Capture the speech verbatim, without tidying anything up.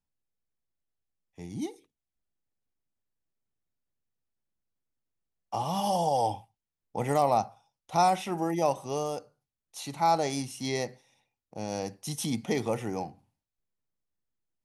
诶，哦，我知道了，它是不是要和其他的一些呃机器配合使用？